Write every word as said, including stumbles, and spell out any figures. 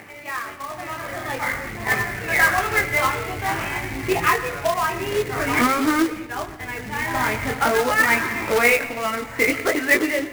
Yeah, all the ones are like, I want to wear socks with them. See, I think all I need for you is a belt, and I would be fine. Oh my, wait, hold on, I'm seriously zoomed in.